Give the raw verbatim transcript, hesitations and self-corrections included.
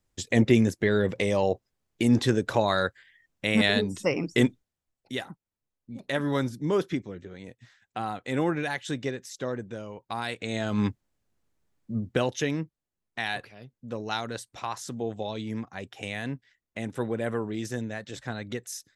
just emptying this barrel of ale into the car, and same. in yeah, everyone's most people are doing it. Uh, in order to actually get it started, though, I am belching at okay. the loudest possible volume I can, and for whatever reason, that just kind of gets